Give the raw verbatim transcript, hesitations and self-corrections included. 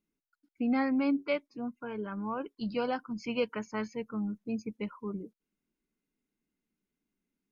Finalmente triunfa el amor y Yola consigue casarse con el príncipe Julio.